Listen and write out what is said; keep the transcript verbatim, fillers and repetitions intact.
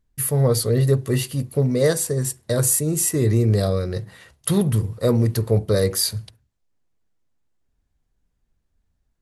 informações depois que começa a se inserir nela, né? Tudo é muito complexo.